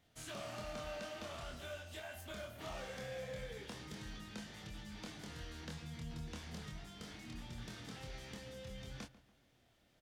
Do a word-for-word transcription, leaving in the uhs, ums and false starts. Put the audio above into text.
Sauerland wird jetzt befreit.